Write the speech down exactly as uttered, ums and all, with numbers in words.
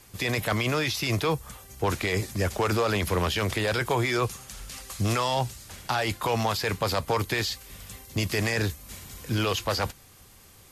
tiene camino distinto porque, de acuerdo a la información que ya he recogido, no hay cómo hacer pasaportes ni tener los pasaportes